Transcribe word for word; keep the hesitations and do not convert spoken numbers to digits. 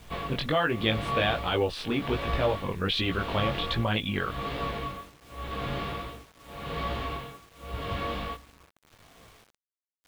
But to guard against that, I will sleep with the telephone receiver clamped to my ear.